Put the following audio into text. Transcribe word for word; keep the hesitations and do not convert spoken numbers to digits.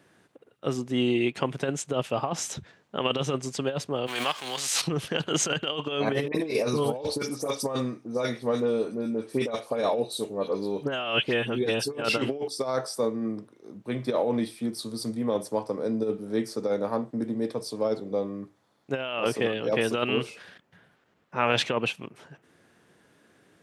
also die Kompetenzen dafür hast, aber das dann so zum ersten Mal irgendwie machen musst, wäre das halt auch irgendwie... Ja, nee, nee, also voraussetzt ist, dass man, sage ich mal, eine, eine, eine fehlerfreie Ausführung hat. Also ja, okay, wenn du jetzt okay. Ja, Chirurg sagst, dann bringt dir auch nicht viel zu wissen, wie man es macht. Am Ende bewegst du deine Hand einen Millimeter zu weit und dann... Ja, okay, okay, dann... Aber ich glaube, ich...